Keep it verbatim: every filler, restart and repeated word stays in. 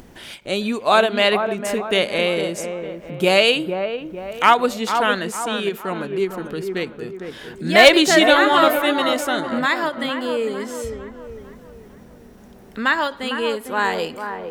and you automatically took that as gay, I was just trying to see it from a different perspective. Yeah, maybe she don't want a feminine son. My whole thing is, my whole thing is like,